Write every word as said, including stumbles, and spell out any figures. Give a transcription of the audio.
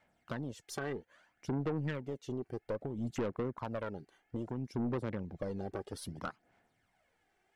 단 이십사일 중동 해역에 진입했다고 이 지역을 관할하는 미군 중부사령부가 이날 밝혔습니다.